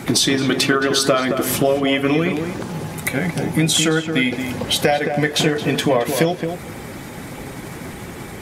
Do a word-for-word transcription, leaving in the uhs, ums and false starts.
You can see the material starting to flow evenly. Okay. Insert the static mixer into our fill